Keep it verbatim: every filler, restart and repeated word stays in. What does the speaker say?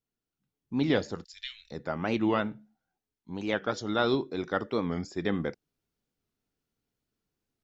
Mila zortziehun eta hamahiruan, milaka soldadu elkartu omen ziren bertan.